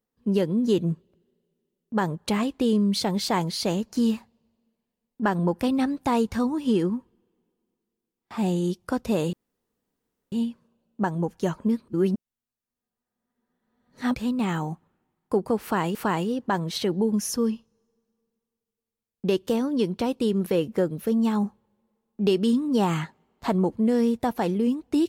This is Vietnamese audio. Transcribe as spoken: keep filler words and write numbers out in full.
nhẫn nhịn, bằng trái tim sẵn sàng sẻ chia, bằng một cái nắm tay thấu hiểu, hay có thể bằng một giọt nước đuổi. Thế nào cũng không phải phải bằng sự buông xuôi. Để kéo những trái tim về gần với nhau, để biến nhà thành một nơi ta phải luyến tiếc